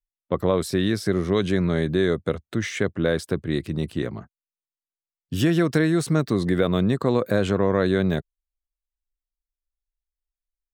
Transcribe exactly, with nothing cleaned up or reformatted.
Paklausė jis ir žodžiai nuaidėjo per tuščią apleistą priekinį kiemą. Jie jau trejus metus gyveno Nikolo ežero rajone.